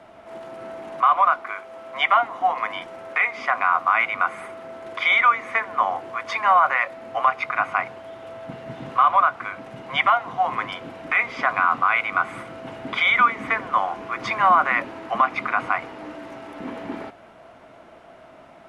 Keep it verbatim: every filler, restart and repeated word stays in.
まもなくにばんホームに電車が参ります。黄色い線の内側でお待ちください。まもなくにばんホームに電車が参ります。黄色い線の内側でお待ちください。